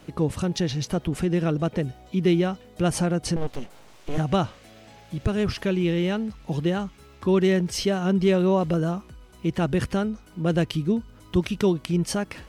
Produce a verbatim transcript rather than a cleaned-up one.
eko frantses estatu federal baten ideia plazaratzen dute. Ea ba, Ipar Euskal Herrian ordea koherentzia handiagoa bada eta bertan badakigu tokiko ekintzak